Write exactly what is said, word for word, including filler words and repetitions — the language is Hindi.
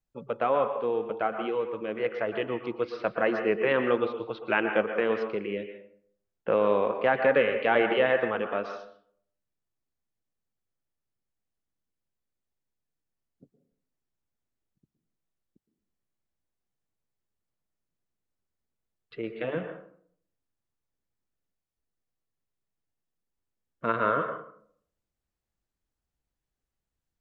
तो बताओ, अब तो बता दिए हो तो मैं भी एक्साइटेड हूँ कि कुछ सरप्राइज देते हैं हम लोग उसको, कुछ प्लान करते हैं उसके लिए। तो क्या करें, क्या आइडिया है तुम्हारे पास? ठीक है। हाँ हाँ।